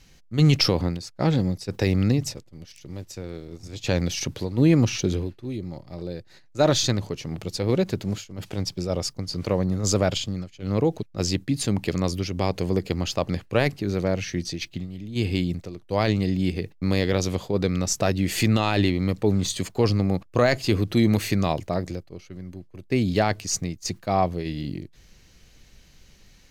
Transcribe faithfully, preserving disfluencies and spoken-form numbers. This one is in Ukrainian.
Ми нічого не скажемо, це таємниця, тому що ми це, звичайно, що плануємо, щось готуємо, але зараз ще не хочемо про це говорити, тому що ми, в принципі, зараз сконцентровані на завершенні навчального року. У нас є підсумки, в нас дуже багато великих масштабних проєктів завершуються, і шкільні ліги, і інтелектуальні ліги. Ми якраз виходимо на стадію фіналів, і ми повністю в кожному проєкті готуємо фінал, так, для того, щоб він був крутий, якісний, цікавий.